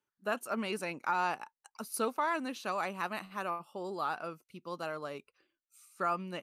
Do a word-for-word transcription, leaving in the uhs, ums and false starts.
That's amazing. Uh, so far on this show, I haven't had a whole lot of people that are, like, from the